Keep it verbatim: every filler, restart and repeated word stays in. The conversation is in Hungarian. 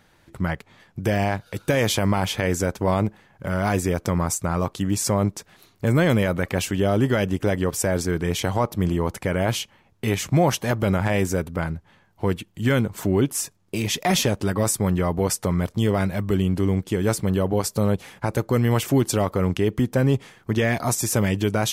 meg. De egy teljesen más helyzet van uh, Isaiah Thomasnál, aki viszont, ez nagyon érdekes, ugye a liga egyik legjobb szerződése, hat milliót keres, és most ebben a helyzetben, hogy jön Fultz, és esetleg azt mondja a Boston, mert nyilván ebből indulunk ki, hogy azt mondja a Boston, hogy hát akkor mi most Fultzra akarunk építeni, ugye azt hiszem egy